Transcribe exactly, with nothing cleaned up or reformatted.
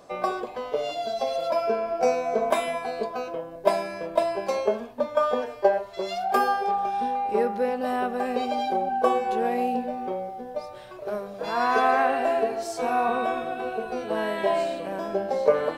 You've been having dreams of ice,